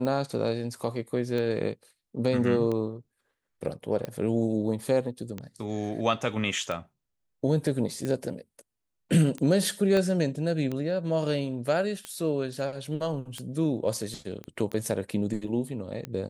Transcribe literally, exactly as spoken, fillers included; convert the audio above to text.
nasce, toda a gente, qualquer coisa vem uhum. do... Pronto, whatever, o, o inferno e tudo mais. O, o antagonista. O antagonista, exatamente. Mas, curiosamente, na Bíblia morrem várias pessoas às mãos do... Ou seja, estou a pensar aqui no dilúvio, não é? Da,